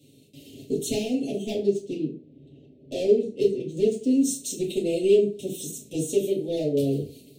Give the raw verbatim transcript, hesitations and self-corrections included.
The town of Henderson owed its existence to the Canadian Pacific Railway.